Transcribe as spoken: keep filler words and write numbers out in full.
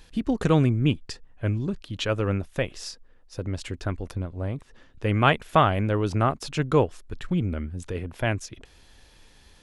"People could only meet and look each other in the face," said Mister Templeton at length, "they might find there was not such a gulf between them as they had fancied."